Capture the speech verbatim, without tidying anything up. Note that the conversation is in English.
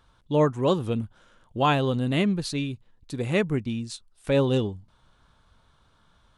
Lord Ruthven, while on an embassy to the Hebrides, fell ill.